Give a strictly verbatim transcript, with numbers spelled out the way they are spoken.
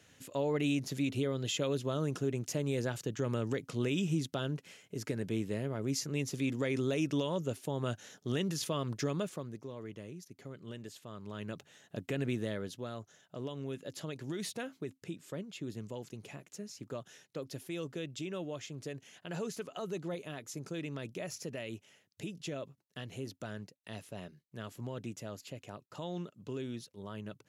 I've already interviewed here on the show as well, including ten years after drummer Rick Lee. His band is going to be there. I recently interviewed Ray Laidlaw, the former Lindisfarne drummer from the glory days. The current Lindisfarne lineup are going to be there as well, along with Atomic Rooster with Pete French, who was involved in Cactus. You've got Doctor Feelgood, Gino Washington, and a host of other great acts, including my guest today, Pete Jupp, and his band F M. Now, for more details, check out colne blues lineup